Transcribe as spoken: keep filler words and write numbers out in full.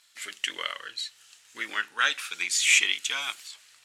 for two hours. We weren't right for these shitty jobs.